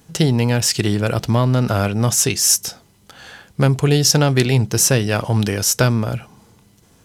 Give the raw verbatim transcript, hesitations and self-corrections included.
Tidningar skriver att mannen är nazist. Men poliserna vill inte säga om det stämmer.